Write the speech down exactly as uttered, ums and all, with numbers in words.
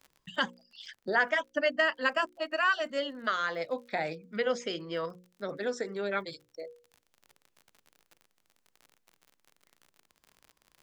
La cattedra- la cattedrale del male, ok, me lo segno. No, me lo segno veramente.